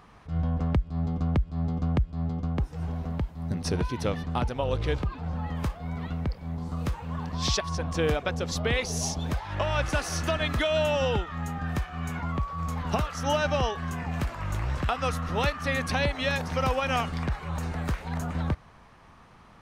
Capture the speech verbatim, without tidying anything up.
To the feet of Adam Olakun. Shifts into a bit of space. Oh, it's a stunning goal! Hearts level, and there's plenty of time yet for a winner.